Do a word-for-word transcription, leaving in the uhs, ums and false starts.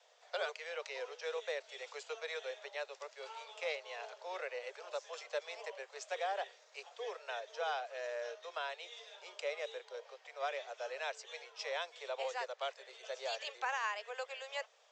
Allora, è anche vero che Ruggero Pertile in questo periodo è impegnato proprio in Kenya a correre, è venuto appositamente per questa gara e torna già eh, domani in Kenya per continuare ad allenarsi, quindi c'è anche la voglia esatto. da parte degli italiani. Sì, di imparare quello che lui mi ha